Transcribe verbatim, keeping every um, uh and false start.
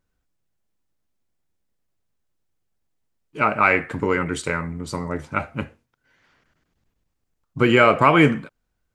I, I completely understand something like that. But yeah, probably